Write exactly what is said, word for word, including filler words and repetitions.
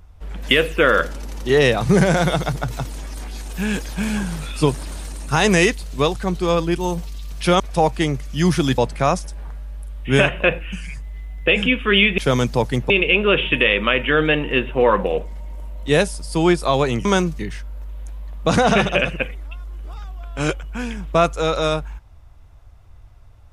Yes, sir. Yeah. So, hi Nate. Welcome to our little German talking usually podcast. Yeah. Thank you for using German talking in English today. My German is horrible. Yes, so is our English. But uh, uh,